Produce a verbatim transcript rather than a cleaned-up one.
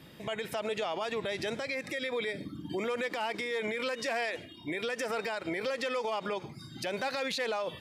पाटिल साहब ने जो आवाज़ उठाई जनता के हित के लिए बोलिए। उन लोगों ने कहा कि निर्लज्ज है, निर्लज्ज सरकार, निर्लज्ज लोग हो आप लोग, जनता का विषय लाओ।